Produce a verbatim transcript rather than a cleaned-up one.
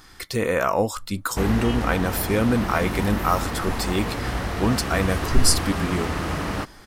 er auch die Gründung einer firmeneigenen Artothek und einer Kunstbibliothek.